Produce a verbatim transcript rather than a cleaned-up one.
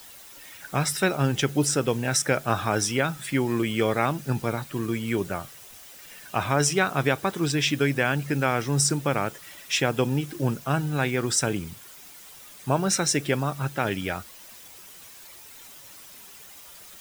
Astfel a început să domnească Ahazia, fiul lui Ioram, împăratul lui Iuda. Ahazia avea patruzeci și doi de ani când a ajuns împărat și a domnit un an la Ierusalim. Mama sa se chema Atalia.